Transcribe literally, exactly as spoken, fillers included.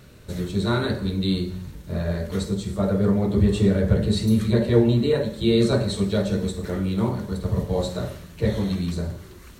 diocesana, e quindi eh, questo ci fa davvero molto piacere, perché significa che è un'idea di chiesa che soggiace a questo cammino, a questa proposta, che è condivisa.